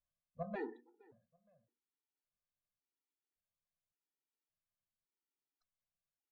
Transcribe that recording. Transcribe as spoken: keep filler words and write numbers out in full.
Va bene.